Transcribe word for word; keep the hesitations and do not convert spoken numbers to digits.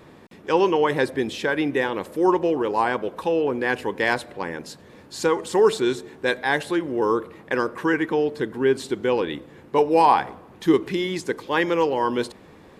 Illinois has been shutting down affordable, reliable coal and natural gas plants, so sources that actually work and are critical to grid stability. But why? To appease the climate alarmists